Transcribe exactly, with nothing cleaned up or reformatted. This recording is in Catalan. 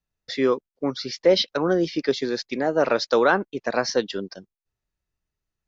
consisteix en una edificació destinada a restaurant i terrassa adjunta.